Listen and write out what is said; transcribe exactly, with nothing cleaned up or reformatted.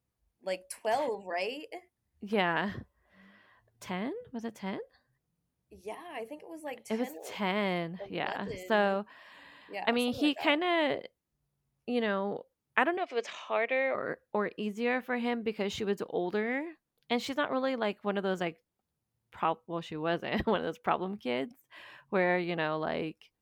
like twelve, right? Yeah. ten? Was it ten? Yeah, I think it was like ten. It was ten. Yeah. So, yeah, I mean, he like kind of, you know, I don't know if it was harder or, or easier for him because she was older and she's not really like one of those like, prob- well, she wasn't one of those problem kids where, you know, like